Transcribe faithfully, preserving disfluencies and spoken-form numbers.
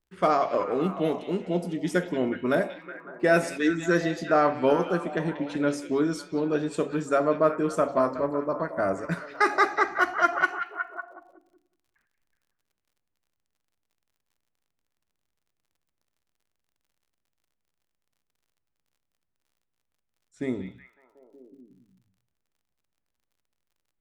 fa- um ponto, um ponto de vista cômico, né? Que às vezes a gente dá a volta e fica repetindo as coisas quando a gente só precisava bater o sapato para voltar para casa. Sim.